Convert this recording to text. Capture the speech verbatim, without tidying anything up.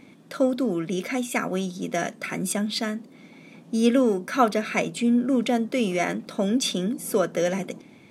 偷渡离开夏威夷的檀香山，一路靠着海军陆战队员同情所得来的